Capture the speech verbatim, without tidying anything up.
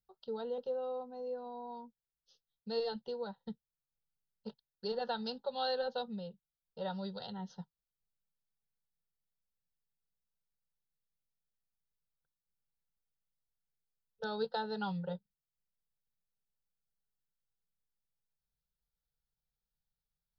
que igual ya quedó medio, medio antigua. Era también como de los dos mil. Era muy buena esa. Lo ubicas de nombre.